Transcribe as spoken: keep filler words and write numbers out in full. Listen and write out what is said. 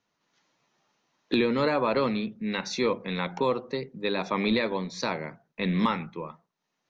Leonora Baroni nació en la corte de la familia Gonzaga, en Mantua.